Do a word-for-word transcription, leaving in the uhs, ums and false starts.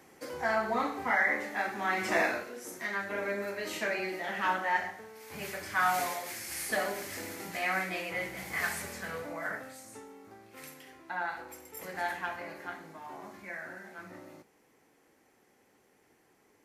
Uh, one part of my toes, and I'm going to remove it, show you that how that paper towel soaked, marinated in acetone works uh, without having a cotton ball here. And I'm